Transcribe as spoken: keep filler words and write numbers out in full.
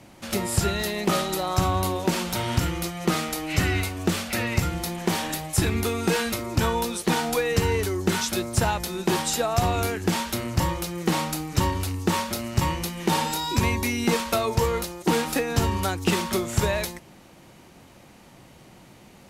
Can sing along. Hey, hey. Timbaland knows the way to reach the top of the chart. Maybe if I work with him, I can perfect